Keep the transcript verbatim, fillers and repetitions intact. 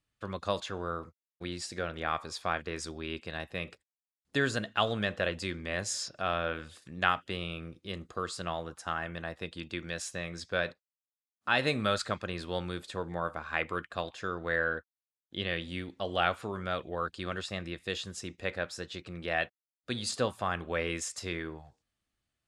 from a culture where we used to go to the office five days a week, and I think there's an element that I do miss of not being in person all the time, and I think you do miss things, but I think most companies will move toward more of a hybrid culture where, you know, you allow for remote work, you understand the efficiency pickups that you can get, but you still find ways to